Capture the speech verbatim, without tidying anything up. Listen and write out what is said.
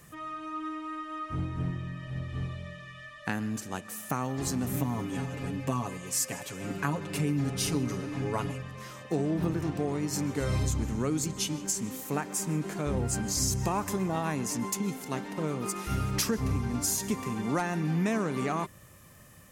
And like fowls in a farmyard when barley is scattering, out came the children running. All the little boys and girls with rosy cheeks and flaxen curls and sparkling eyes and teeth like pearls, tripping and skipping, ran merrily after.